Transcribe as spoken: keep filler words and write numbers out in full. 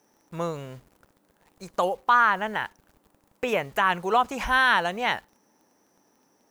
มึงอีโต๊ะป้านั่นน่ะเปลี่ยนจานกูรอบที่ห้าแล้วเนี่ย